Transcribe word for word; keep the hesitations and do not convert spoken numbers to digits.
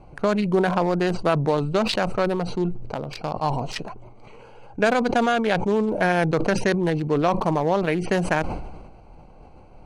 تکرار گونه حوادث و بازداشت افراد مسئول تلاش‌ها آغاز شده. در رابطه ما اکنون دکتر صاحب نجیب الله کاموال رئیس صد